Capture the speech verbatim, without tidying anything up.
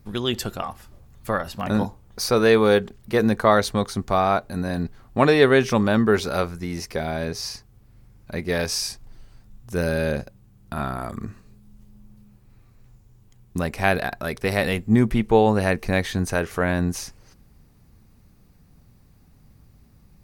really took off for us, Michael. And so they would get in the car, smoke some pot, and then one of the original members of these guys, I guess, the um, like had like they had they knew people, they had connections, had friends.